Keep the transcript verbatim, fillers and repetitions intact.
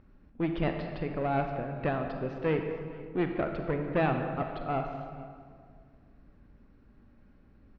We can't take Alaska down to the States. We've got to bring them up to us.